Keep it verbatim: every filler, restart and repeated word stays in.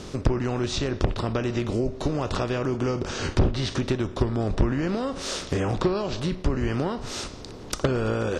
polluant le ciel pour trimballer des gros cons à travers le globe pour discuter de comment polluer moins. Et encore, je dis polluer moins. Euh,